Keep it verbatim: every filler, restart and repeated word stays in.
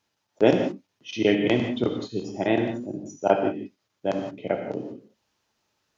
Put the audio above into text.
Then she again took his hands and studied them carefully.